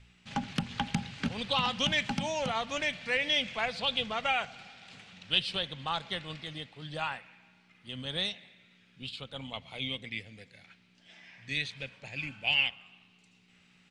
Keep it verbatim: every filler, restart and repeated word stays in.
उनको आधुनिक टूल, आधुनिक ट्रेनिंग, पैसों की मदद, वैश्विक मार्केट उनके लिए खुल जाए। ये मेरे विश्वकर्मा भाइयों के लिए हमने कहा। देश में पहली बार